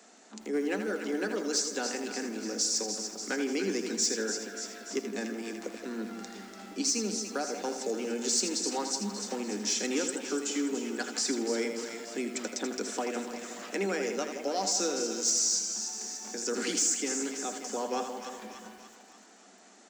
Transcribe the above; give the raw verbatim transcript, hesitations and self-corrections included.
You, you never, you're never listed on any enemy lists. So, I mean, maybe they consider it an enemy, but hmm, he seems rather helpful. You know, he just seems to want some coinage, and he doesn't hurt you when he knocks you away when you attempt to fight him. Anyway, the bosses is the reskin of Klubba.